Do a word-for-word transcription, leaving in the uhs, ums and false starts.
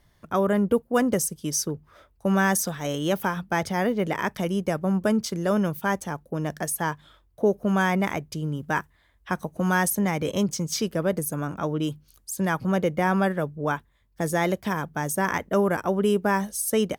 auren duk wanda suke so, kuma su hayayyafa ba tare da la'akari da bambancin launin fata ko na ƙasa ko kuma na addini ba. Haka kuma suna da 'yancin ci gaba da zaman aure, suna kuma da damar rabuwa. Kazalika ba za a ɗaura aure ba sai da